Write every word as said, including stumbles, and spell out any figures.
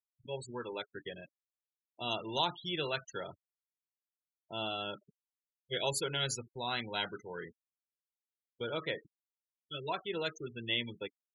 involves the word electric in it. Uh, Lockheed Electra, uh, also known as the Flying Laboratory. But okay, so Lockheed Electra was the name of like